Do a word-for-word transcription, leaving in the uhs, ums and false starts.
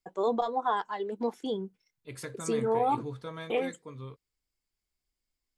todos vamos a- al mismo fin, Exactamente, y sino justamente es, cuando